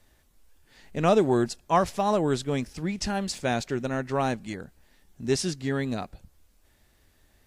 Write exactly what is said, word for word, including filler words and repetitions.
In other words, our follower is going three times faster than our drive gear. This is gearing up.